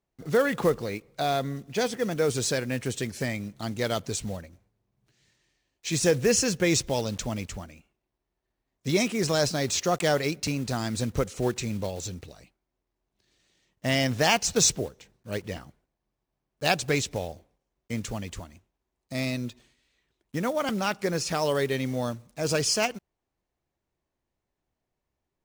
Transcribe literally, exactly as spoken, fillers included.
Very quickly, um, Jessica Mendoza said an interesting thing on Get Up this morning. She said, this is baseball in twenty twenty. The Yankees last night struck out eighteen times and put fourteen balls in play. And that's the sport right now. That's baseball in twenty twenty. And you know what I'm not going to tolerate anymore? As I sat